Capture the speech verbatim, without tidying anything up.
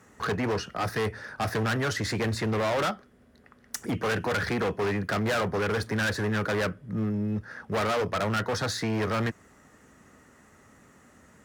objetivos hace, hace un año, si siguen siéndolo ahora, y poder corregir o poder cambiar o poder destinar ese dinero que había mmm, guardado para una cosa si realmente